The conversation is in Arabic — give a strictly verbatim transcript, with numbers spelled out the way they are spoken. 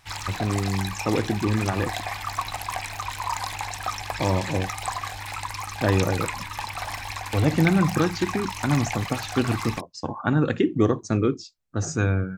عشان طبقة الدهون اللي على الأكل. اه اه ايوه ايوه. ولكن انا الفرايد تشيكن انا ما استمتعتش فيه غير قطعه بصراحه. انا اكيد جربت ساندوتش بس آه،